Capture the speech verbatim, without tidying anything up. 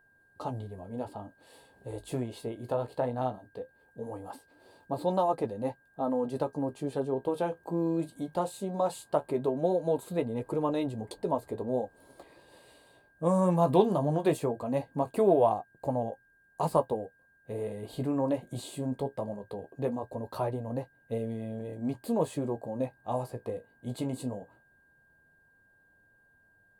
管理には皆さん、えー、注意していただきたいななんて思います。まあ、そんなわけでね、あの自宅の駐車場到着いたしましたけども、もうすでにね車のエンジンも切ってますけども、うーんまあどんなものでしょうかね。まあ、今日はこの朝と、えー、昼のね一瞬撮ったものとで、まあ、この帰りのね、えー、みっつの収録をね合わせていちにちの